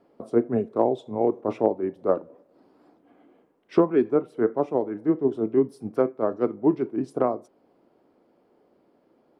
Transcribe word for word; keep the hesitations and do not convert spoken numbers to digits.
sekmīgi Talsu novada pašvaldības darbu. Šobrīd darbs pie pašvaldības divi tūkstoši divdesmit ceturtā gada budžeta izstrādes